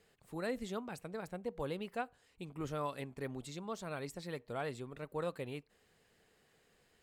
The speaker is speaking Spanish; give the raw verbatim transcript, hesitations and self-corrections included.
Fue una decisión bastante, bastante polémica, incluso entre muchísimos analistas electorales. Yo me recuerdo que Nate